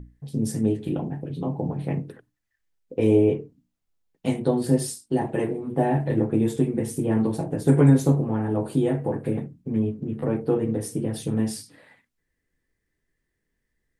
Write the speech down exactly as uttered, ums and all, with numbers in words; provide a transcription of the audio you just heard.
quince mil kilómetros, ¿no? Como ejemplo. Eh, entonces, la pregunta, eh, lo que yo estoy investigando, o sea, te estoy poniendo esto como analogía porque mi, mi proyecto de investigación es